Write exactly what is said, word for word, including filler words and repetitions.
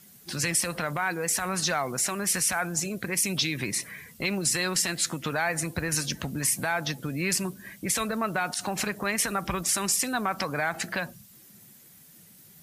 em seu trabalho, as salas de aula são necessárias e imprescindíveis em museus, centros culturais, empresas de publicidade e turismo e são demandados com frequência na produção cinematográfica